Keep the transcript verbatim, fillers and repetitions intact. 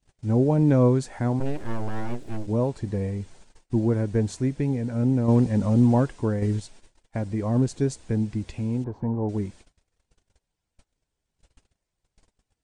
No one knows how many are alive and well today who would have been sleeping in unknown and unmarked graves had the armistice been detained a single week.